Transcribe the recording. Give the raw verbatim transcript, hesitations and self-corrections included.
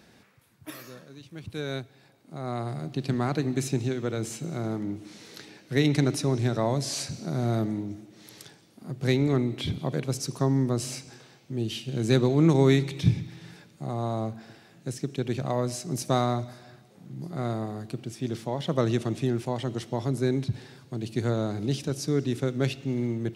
Also, also ich möchte äh, die Thematik ein bisschen hier über das ähm, Reinkarnation heraus ähm, bringen und auf etwas zu kommen, was mich sehr beunruhigt. Äh, es gibt ja durchaus, und zwar äh, gibt es viele Forscher, weil hier von vielen Forschern gesprochen sind, und ich gehöre nicht dazu, die möchten mit